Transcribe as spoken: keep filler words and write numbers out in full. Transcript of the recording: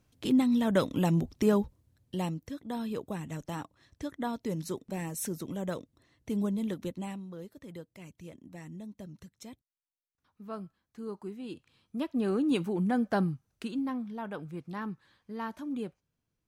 Kỹ năng lao động là mục tiêu, làm thước đo hiệu quả đào tạo, thước đo tuyển dụng và sử dụng lao động, thì nguồn nhân lực Việt Nam mới có thể được cải thiện và nâng tầm thực chất. Vâng, thưa quý vị, nhắc nhớ nhiệm vụ nâng tầm kỹ năng lao động Việt Nam là thông điệp